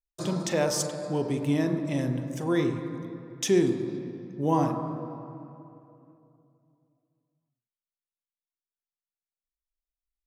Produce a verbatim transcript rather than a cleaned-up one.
System test will begin in three, two, one.